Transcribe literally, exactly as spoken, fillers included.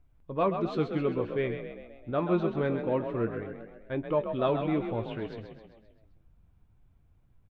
About the circular buffet, numbers of men called for a drink and talked loudly of horse racing.